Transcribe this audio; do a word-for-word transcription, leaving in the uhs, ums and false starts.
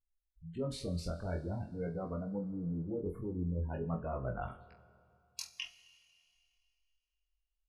Johnson Sakaja niwe gavana munyinyi w'ebifulumya hali magavana